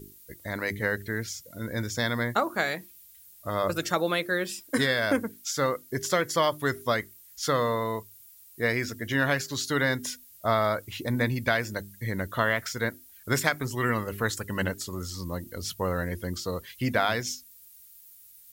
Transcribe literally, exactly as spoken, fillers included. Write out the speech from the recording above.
like, anime characters in, in this anime. Okay. Uh, the troublemakers. Yeah. So it starts off with like, so yeah, he's like a junior high school student, uh, and then he dies in a in a car accident. This happens literally in the first like a minute, so this isn't like a spoiler or anything. So he dies,